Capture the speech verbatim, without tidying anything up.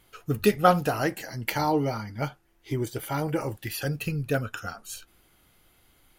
With Dick Van Dyke and Carl Reiner, he was the founder of Dissenting Democrats.